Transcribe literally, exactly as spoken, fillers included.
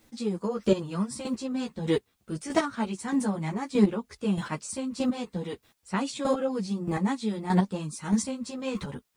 じゅうごてんよんセンチメートル、仏壇張三像 ななじゅうろくてんはちセンチメートル、最小老人 ななじゅうななてんさんセンチメートル。